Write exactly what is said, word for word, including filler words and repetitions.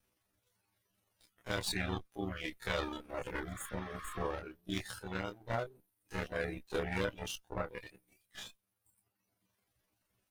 Ha sido publicado en la revista mensual Big Randall de la editorial Square Enix.